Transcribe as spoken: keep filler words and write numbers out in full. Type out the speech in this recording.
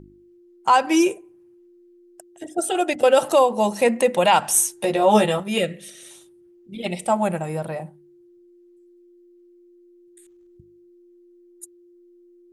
A mí, yo solo me conozco con gente por apps, pero bueno, bien. Bien, está bueno la vida real.